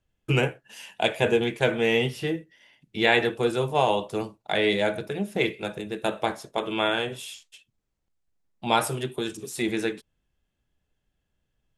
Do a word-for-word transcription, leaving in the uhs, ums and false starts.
né? Academicamente. E aí depois eu volto. Aí é o que eu tenho feito, né? Tenho tentado participar do mais, o máximo de coisas possíveis aqui.